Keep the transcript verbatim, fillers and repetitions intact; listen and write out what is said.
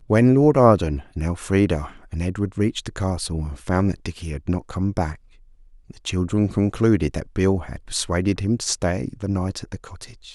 When Lord Arden and Elfrida and Edward reached the castle and found that Dickie had not come back, the children concluded that Bill had persuaded him to stay the night at the cottage.